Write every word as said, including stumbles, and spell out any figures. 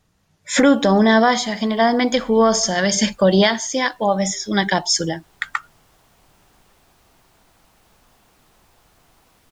Fruto una baya generalmente jugosa, a veces coriácea o a veces una cápsula.